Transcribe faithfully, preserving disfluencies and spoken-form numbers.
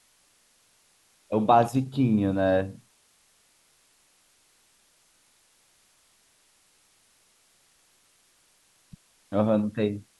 É o basiquinho, né? Aham, não tem.